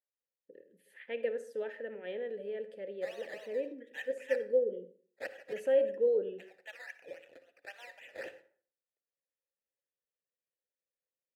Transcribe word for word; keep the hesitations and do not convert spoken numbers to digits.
في حاجة بس واحدة معينة اللي هي الكارير. لا الكارير مش بس الجول، ده سايد جول.